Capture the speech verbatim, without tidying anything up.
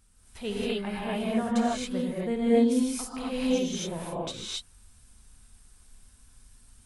Take I cannot with the least occasion.